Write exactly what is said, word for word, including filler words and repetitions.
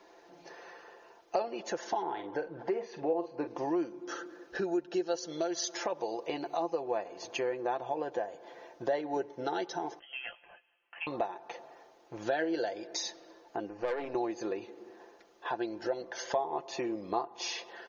only to find that this was the group who would give us most trouble in other ways during that holiday. They would night after night come back very late and very noisily, having drunk far too much